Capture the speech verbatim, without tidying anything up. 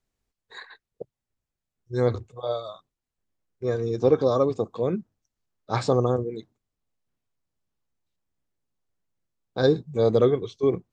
زي ما كنت بقى، يعني طارق العربي طرقان احسن من عامر منيب. اي ده ده راجل اسطوره.